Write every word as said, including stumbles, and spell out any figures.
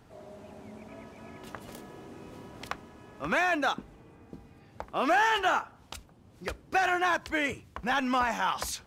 Amanda! Amanda! You better not be! Not in my house.